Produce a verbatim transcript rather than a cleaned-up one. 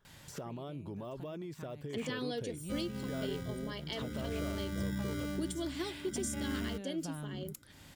સામાન ગુમાવવાની સાથે and download your free copy of my Empower Plagues product, which will help you to start identifying